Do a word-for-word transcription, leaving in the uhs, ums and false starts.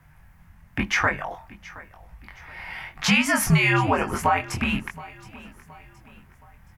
betrayal. Betrayal. Jesus knew what it was like to be